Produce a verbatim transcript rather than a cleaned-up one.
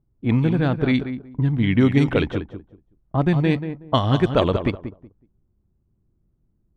ഇന്നലെ രാത്രി ഞാൻ വീഡിയോ ഗെയിം കളിച്ചു. അതെന്നെ ആകെ തളർത്തി.